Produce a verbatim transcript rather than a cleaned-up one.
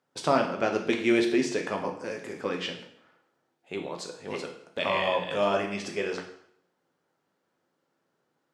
This time about the big U S B stick comp- uh, collection. He wants it. He wants he, it bad. Oh, God, he needs to get his...